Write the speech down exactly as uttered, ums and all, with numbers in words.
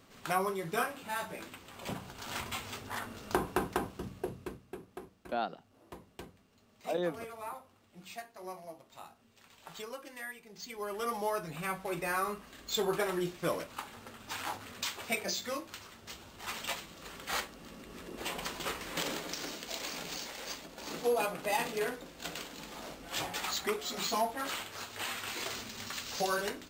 Now when you're done capping... Fala. Take the ladle out and check the level of the pot. If you look in there, you can see we're a little more than halfway down, so we're going to refill it. Take a scoop. Pull out a bag here. Scoop some sulfur. Pour it in.